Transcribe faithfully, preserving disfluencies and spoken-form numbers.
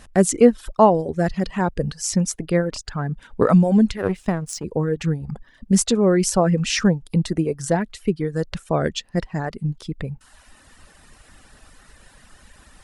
as if all that had happened since the garret time were a momentary fancy or a dream. Mister Lorry saw him shrink into the exact figure that Defarge had had in keeping.